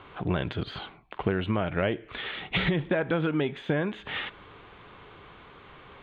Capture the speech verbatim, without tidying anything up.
lens is clear as mud, right? If that doesn't make sense,